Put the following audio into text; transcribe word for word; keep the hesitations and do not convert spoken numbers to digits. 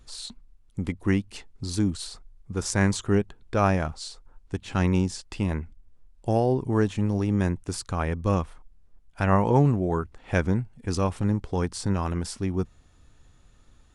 the Greek Zeus, the Sanskrit Dayas, the Chinese Tian, all originally meant the sky above, and our own word, heaven, is often employed synonymously with